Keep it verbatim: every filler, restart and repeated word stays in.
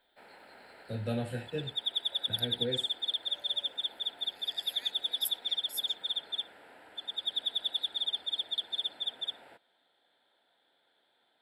طب ده انا فرحت له، ده حاجه كويسه.